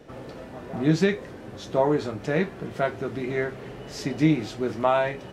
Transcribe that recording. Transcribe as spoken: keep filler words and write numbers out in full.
music, stories on tape. In fact, they'll be here C Ds with my